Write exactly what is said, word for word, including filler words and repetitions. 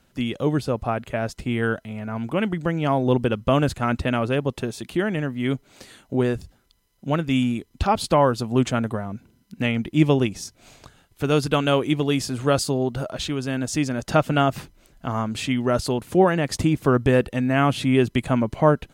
the Oversell podcast here, and I'm going to be bringing y'all a little bit of bonus content. I was able to secure an interview with one of the top stars of Lucha Underground named Ivelisse. For those that don't know, Ivelisse has wrestled, she was in a season of Tough Enough. Um, she wrestled for N X T for a bit, and now she has become a part